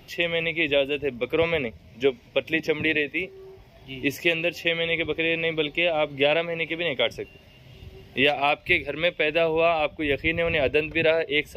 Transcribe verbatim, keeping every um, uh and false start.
छः महीने की इजाज़त है बकरों में नहीं, जो पतली चमड़ी रहती इसके अंदर छः महीने के बकरे नहीं बल्कि आप ग्यारह महीने के भी नहीं काट सकते। या आपके घर में पैदा हुआ, आपको यकीन है उन्हें अदंत भी रहा, एक